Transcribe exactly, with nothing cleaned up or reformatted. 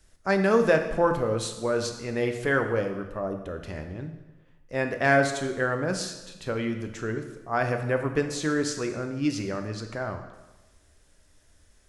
"I know that Porthos was in a fair way," replied D'Artagnan, "and as to Aramis, to tell you the truth, I have never been seriously uneasy on his account."